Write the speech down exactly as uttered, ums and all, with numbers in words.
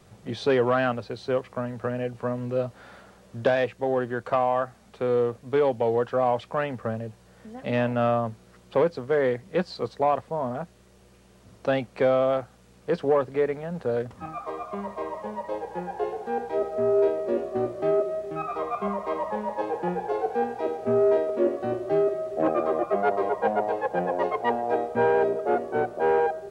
you see around us is silkscreen printed. From the dashboard of your car to billboards are all screen printed. And uh, so it's a very, it's, it's a lot of fun. I think uh, it's worth getting into.